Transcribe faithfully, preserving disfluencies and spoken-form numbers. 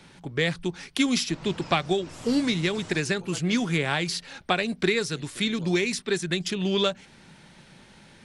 Coberto que o Instituto pagou um milhão e trezentos mil reais para a empresa do filho do ex-presidente Lula.